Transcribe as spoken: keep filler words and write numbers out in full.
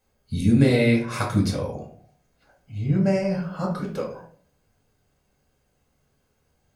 Yume Hakuto. Yume Hakuto.